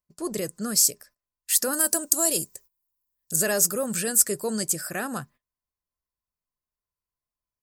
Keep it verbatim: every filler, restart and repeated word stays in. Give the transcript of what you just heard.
пудрят носик. Что она там творит? За разгром в женской комнате храма